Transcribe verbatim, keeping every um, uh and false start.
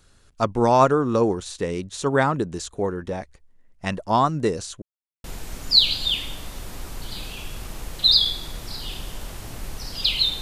A broader lower stage surrounded this quarterdeck, and on this